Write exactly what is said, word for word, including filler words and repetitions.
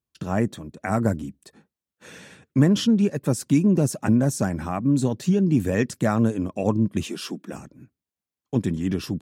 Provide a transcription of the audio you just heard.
Streit und Ärger gibt. Menschen, die etwas gegen das Anderssein haben, sortieren die Welt gerne in ordentliche Schubladen. Und in jede Schublade